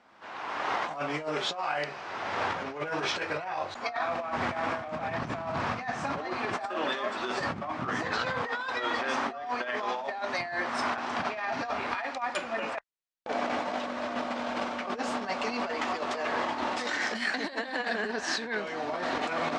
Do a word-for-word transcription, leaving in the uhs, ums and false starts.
on the other side, and whatever's sticking out. Yeah. I walked down there by itself. Yeah, some ladies out there. Into this concrete. Since you're not going down there, it's, yeah, he'll, I watch him when he's out. Well, this will make anybody feel better. That's true.